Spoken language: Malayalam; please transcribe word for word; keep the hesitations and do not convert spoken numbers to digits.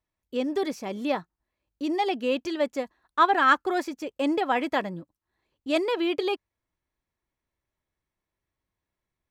എന്തൊരു ശല്യാ! ഇന്നലെ ഗേറ്റിൽ വച്ച് അവർ ആക്രോശിച്ച് എൻറെ വഴി തടഞ്ഞു. എന്നെ വീട്ടിലേക്ക്